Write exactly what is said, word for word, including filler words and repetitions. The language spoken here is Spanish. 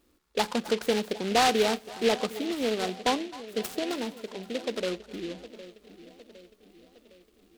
Las construcciones secundarias, la cocina y el galpón se suman a este complejo productivo.